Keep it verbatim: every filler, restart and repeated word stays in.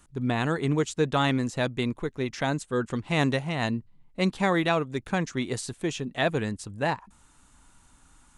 The manner in which the diamonds have been quickly transferred from hand to hand and carried out of the country is sufficient evidence of that.